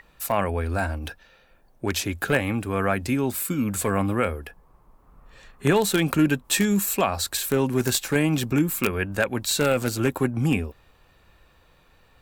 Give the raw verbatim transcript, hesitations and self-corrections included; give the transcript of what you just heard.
faraway land, which he claimed were ideal food for on the road. He also included two flasks filled with a strange blue fluid that would serve as liquid meal.